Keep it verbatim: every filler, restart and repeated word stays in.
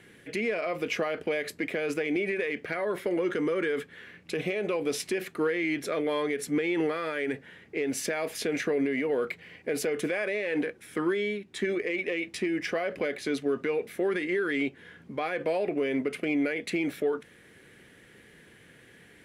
Idea of the triplex because they needed a powerful locomotive to handle the stiff grades along its main line in south central New York. And so to that end, three two eight eight two triplexes were built for the Erie by Baldwin between nineteen fourteen